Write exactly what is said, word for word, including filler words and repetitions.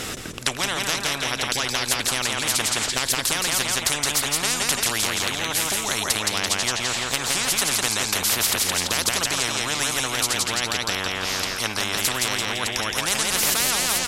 The winner of that game will have to play Knoxville County Houston. Knoxville County is a team that's been new to three A. They were four A team last year, and Houston has been that consistent one. That's going to be a really interesting bracket there in the three A North part. And then in the South,